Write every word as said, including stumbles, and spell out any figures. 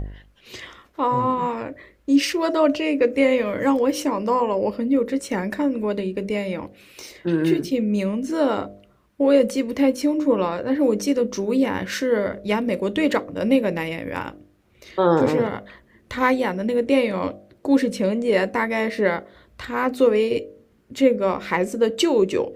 啊，你说到这个电影，让我想到了我很久之前看过的一个电影，具嗯体名字我也记不太清楚了，但是我记得主演是演美国队长的那个男演员，就是嗯他演的那个电影故事情节大概是他作为这个孩子的舅舅，